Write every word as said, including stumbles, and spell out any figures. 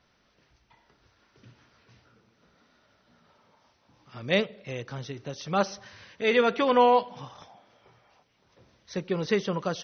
アメン、えー、感謝いたします。えー、では今日の説教の聖書の箇所